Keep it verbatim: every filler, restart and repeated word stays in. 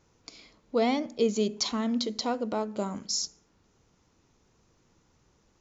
When is it time to talk about gums?